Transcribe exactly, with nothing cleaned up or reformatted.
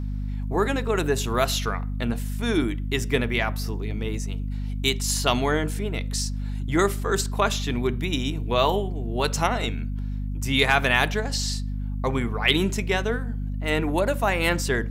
We're gonna go to this restaurant and the food is gonna be absolutely amazing. It's somewhere in Phoenix. Your first question would be, well, what time? Do you have an address? Are we riding together? And what if I answered,